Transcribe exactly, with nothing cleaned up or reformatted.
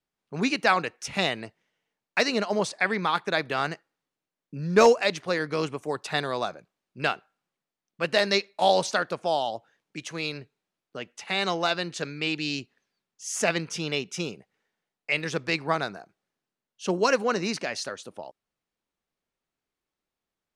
When we get down to ten, I think in almost every mock that I've done, no edge player goes before ten or eleven. None. But then they all start to fall between like ten, eleven to maybe seventeen, eighteen. And there's a big run on them. So what if one of these guys starts to fall?